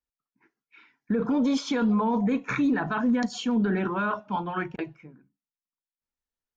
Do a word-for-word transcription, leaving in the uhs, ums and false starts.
Le conditionnement décrit la variation de l'erreur pendant le calcul.